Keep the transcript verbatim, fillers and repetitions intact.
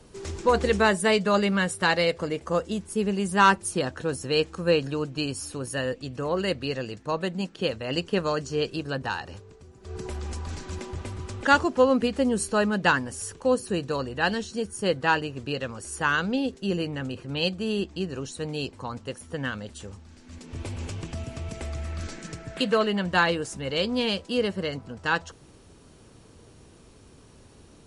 Potreba za idolima stara je koliko i civilizacija. Kroz vekove ljudi su za idole birali pobednike, velike vođe i vladare. Kako po ovom pitanju stojimo danas? Ko su idoli današnjice? Da li ih biramo sami ili nam ih mediji i društveni kontekst nameću? Idoli nam daju usmerenje i referentnu tačku